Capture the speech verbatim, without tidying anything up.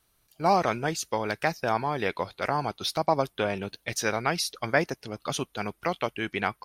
Laar on naispoole Cathy Amalie kohta raamatus tabavalt öelnud, et seda naist on väidetavalt kasutanud prototüübina